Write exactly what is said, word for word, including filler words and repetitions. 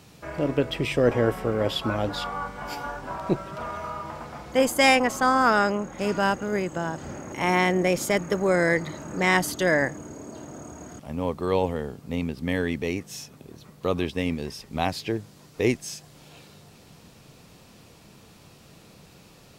A little bit too short hair for us mods. They sang a song, Hey Bop-a-Ree-Bop, and they said the word master. I know a girl, her name is Mary Bates. His brother's name is Master Bates.